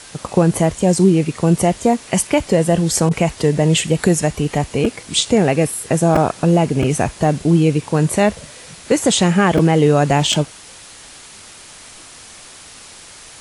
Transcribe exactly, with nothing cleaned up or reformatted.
a koncertje, az újévi koncertje. Ezt kétezer-huszonkettőben is ugye közvetítették, és tényleg ez, ez a, a legnézettebb újévi koncert. Összesen három előadása